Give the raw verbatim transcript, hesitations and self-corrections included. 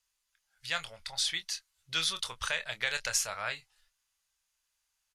Viendront ensuite deux autres prêts à Galatasaray.